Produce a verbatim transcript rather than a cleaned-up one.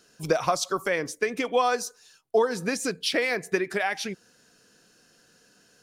that Husker fans think it was? Or is this a chance that it could actually